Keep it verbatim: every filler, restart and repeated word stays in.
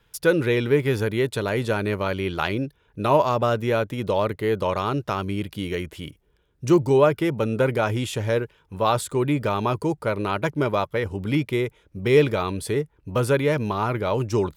eastern railway کے ذریعے چلائی جانے والی لائن نوآبادیاتی دور کے دوران تعمیر کی گئی تھی جو گوا کے بندرگاہی شہر واسکو ڈی گاما کو کرناٹک میں واقع ہبلی کے بیلگام سے بذریعہ مارگاؤ جوڑ